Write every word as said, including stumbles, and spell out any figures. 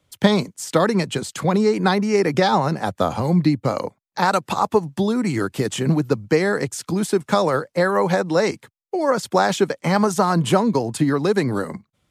Paint, starting at just twenty-eight ninety-eight a gallon at the Home Depot. Add a pop of blue to your kitchen with the Behr exclusive color Arrowhead Lake, or a splash of Amazon Jungle to your living room.